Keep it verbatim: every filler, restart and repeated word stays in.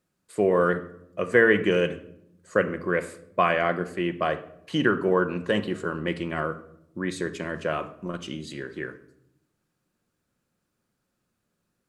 for a very good Fred McGriff biography by Peter Gordon. Thank you for making our research and our job much easier here.